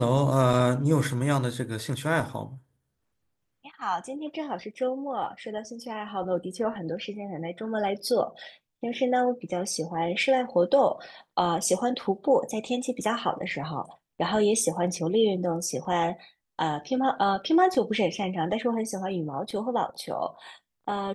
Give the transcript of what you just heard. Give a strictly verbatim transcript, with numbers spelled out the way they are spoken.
然后呃，你有什么样的这个兴趣爱好吗？你好，今天正好是周末。说到兴趣爱好呢，我的确有很多事情想在周末来做。平时呢，我比较喜欢室外活动，呃，喜欢徒步，在天气比较好的时候，然后也喜欢球类运动，喜欢呃乒乓呃乒乓球不是很擅长，但是我很喜欢羽毛球和网球。